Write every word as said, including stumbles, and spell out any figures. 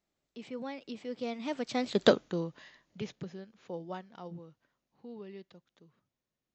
If you want, if you can have a chance to talk to this person for one hour, who will you talk to?